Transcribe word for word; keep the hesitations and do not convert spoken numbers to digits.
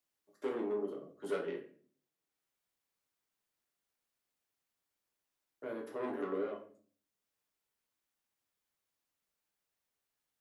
그대로 있는 거잖아, 그 자리에. 아니, 저는 별로야.